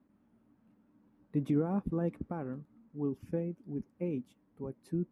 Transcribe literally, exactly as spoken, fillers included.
The giraffe-like pattern will fade with age to a two-tone.